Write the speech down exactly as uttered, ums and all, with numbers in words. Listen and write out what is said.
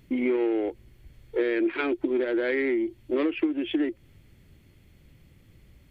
iyo maxaan ku yidhahdaayey noloshooda siday